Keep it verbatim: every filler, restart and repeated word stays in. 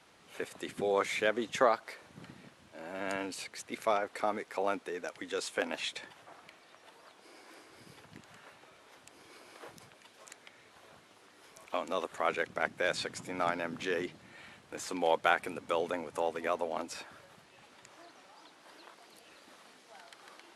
fifty-four Chevy truck, and sixty-five Comet Calente that we just finished. Oh, another project back there, sixty-nine M G. There's some more back in the building with all the other ones.